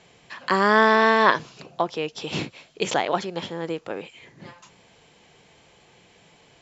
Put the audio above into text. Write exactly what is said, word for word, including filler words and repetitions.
Ah, okay okay. It's like watching National Day Parade.